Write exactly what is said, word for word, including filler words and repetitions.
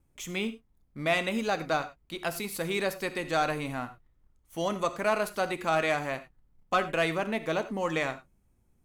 ਕਸ਼ਮੀ, ਮੈਂ ਨਹੀਂ ਲੱਗਦਾ ਕਿ ਅਸੀਂ ਸਹੀ ਰਸਤੇ 'ਤੇ ਜਾ ਰਹੇ ਹਾਂ। ਫੋਨ ਵੱਖਰਾ ਰਸਤਾ ਦਿਖਾ ਰਿਹਾ ਹੈ ਪਰ ਡਰਾਈਵਰ ਨੇ ਗ਼ਲਤ ਮੋੜ ਲਿਆ।